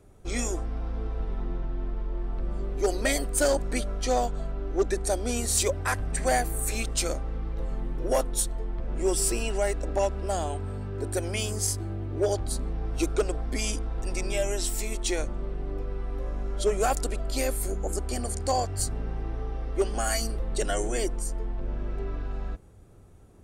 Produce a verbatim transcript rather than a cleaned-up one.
you. Your mental picture will determine your actual future. What you're seeing right about now determines what you're gonna be in the nearest future. So you have to be careful of the kind of thoughts your mind generates.